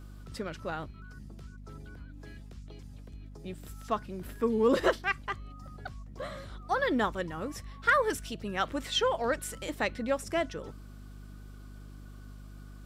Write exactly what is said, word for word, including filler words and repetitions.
Too much clout. You fucking fool. On another note, how has keeping up with shorts affected your schedule?